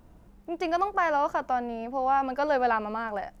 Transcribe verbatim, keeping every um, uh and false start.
จริงๆก็ต้องไปแล้วค่ะตอนนี้เพราะว่ามันก็เลยเวลามามากแหละ